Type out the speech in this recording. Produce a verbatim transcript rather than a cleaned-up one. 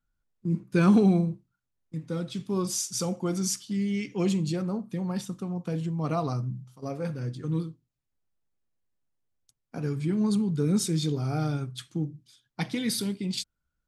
Então, então, tipo, s- são coisas que hoje em dia não tenho mais tanta vontade de morar lá, pra falar a verdade. Eu não, cara, eu vi umas mudanças de lá, tipo, aquele sonho que a gente